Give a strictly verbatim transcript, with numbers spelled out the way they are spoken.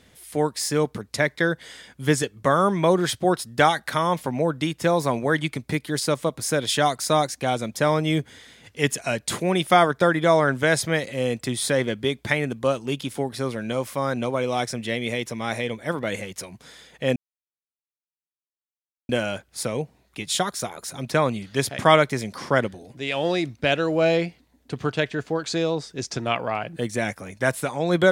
fork seal protector. Visit berm motorsports dot com for more details on where you can pick yourself up a set of shock socks. Guys, I'm telling you, it's a twenty-five or thirty dollars investment, and to save a big pain in the butt. Leaky fork seals are no fun. Nobody likes them. Jamie hates them. I hate them. Everybody hates them. And uh, so get shock socks. I'm telling you, this hey, product is incredible. The only better way to protect your fork seals is to not ride. Exactly. That's the only better